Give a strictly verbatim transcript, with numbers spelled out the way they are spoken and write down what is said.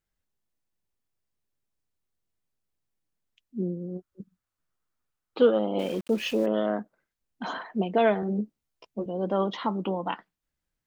嗯，对，就是，唉每个人我觉得都差不多吧。